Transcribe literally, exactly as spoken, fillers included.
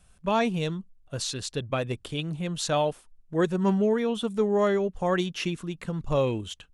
By him, assisted by the king himself, were the memorials of the royal party chiefly composed.